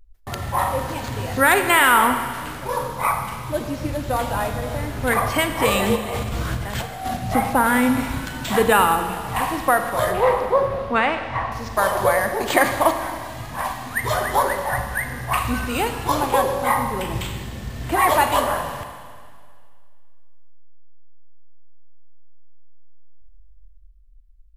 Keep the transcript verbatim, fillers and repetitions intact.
Right now, look, you see this dog's eyes right there? We're attempting to find the dog. This is barbed wire. What? This is barbed wire. Be careful. Do you see it? Oh my God, it's something. Come here, puppy.